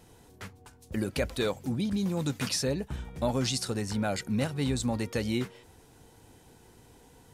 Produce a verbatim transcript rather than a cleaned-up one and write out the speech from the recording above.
Le capteur huit millions de pixels enregistre des images merveilleusement détaillées